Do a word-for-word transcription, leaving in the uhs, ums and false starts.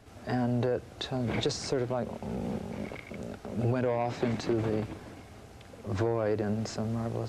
And it uh, just sort of like went off into the void in some marvelous